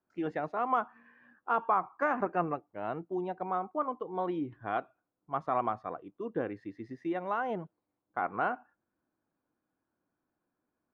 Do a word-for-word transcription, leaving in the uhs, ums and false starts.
skills yang sama. Apakah rekan-rekan punya kemampuan untuk melihat masalah-masalah itu dari sisi-sisi yang lain? Karena